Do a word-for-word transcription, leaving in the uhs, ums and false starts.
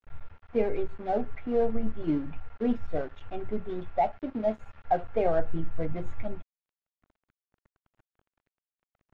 There is no peer-reviewed research into the effectiveness of therapy for this condition.